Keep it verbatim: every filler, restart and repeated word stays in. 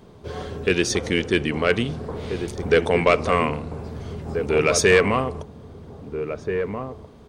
et de sécurité du Mali, des combattants de la C M A, de la C M A